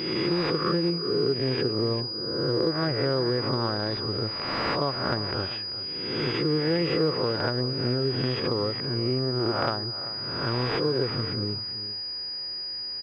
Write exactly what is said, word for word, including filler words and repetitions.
pretty good girl. I held with my eyes with a off touch. She was very cheerful at having moved in the store, and even at the time, and was so different from me.